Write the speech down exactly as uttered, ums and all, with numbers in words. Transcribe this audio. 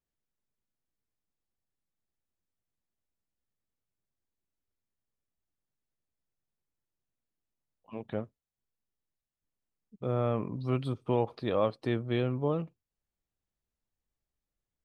Okay. Ähm, würdest du auch die AfD wählen wollen?